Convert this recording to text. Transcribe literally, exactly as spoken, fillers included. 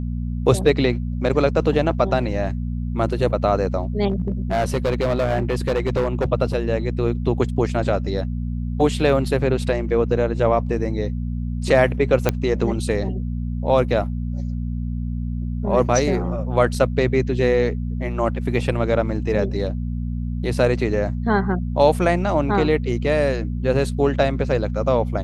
उस पे क्लिक, मेरे को लगता तुझे ना पता नहीं है, मैं तुझे बता देता हूँ। नहीं। ऐसे करके मतलब हैंड रेस करेगी तो उनको पता चल जाएगी तू तू कुछ पूछना चाहती है। पूछ ले उनसे, फिर उस टाइम पे वो तेरा जवाब दे देंगे। चैट भी कर सकती है तू उनसे, अच्छा। और क्या। और भाई अच्छा। व्हाट्सएप पे भी तुझे नोटिफिकेशन वगैरह मिलती रहती है, ये सारी चीजें हैं। हाँ हाँ ऑफलाइन ना उनके हाँ लिए ठीक है, जैसे स्कूल टाइम पे सही लगता था ऑफलाइन।